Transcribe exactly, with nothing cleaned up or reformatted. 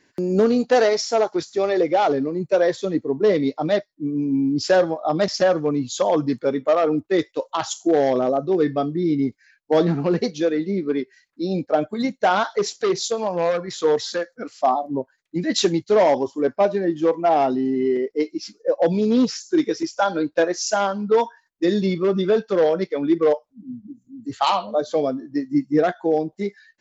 non interessa la questione legale, non interessano i problemi. A me, mh, mi servo, a me servono i soldi per riparare un tetto a scuola, laddove i bambini vogliono leggere i libri in tranquillità e spesso non ho le risorse per farlo. Invece mi trovo sulle pagine dei giornali e, e, e ho ministri che si stanno interessando del libro di Veltroni, che è un libro di favola, insomma, di, di, di racconti,